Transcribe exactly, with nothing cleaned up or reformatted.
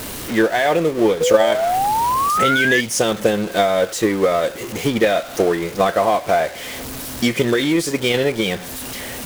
you're out in the woods, right? And you need something uh, to uh, heat up for you, like a hot pack. You can reuse it again and again.